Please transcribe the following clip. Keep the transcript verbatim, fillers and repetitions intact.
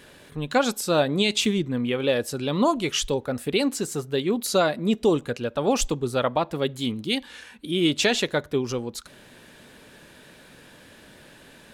Мне кажется, неочевидным является для многих, что конференции создаются не только для того, чтобы зарабатывать деньги, и чаще, как ты уже вот сказал,